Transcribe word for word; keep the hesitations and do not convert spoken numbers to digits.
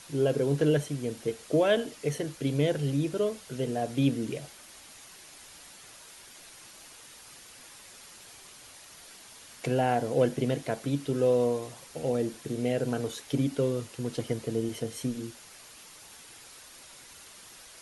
La pregunta es la siguiente. ¿Cuál es el primer libro de la Biblia? Claro, o el primer capítulo, o el primer manuscrito, que mucha gente le dice así.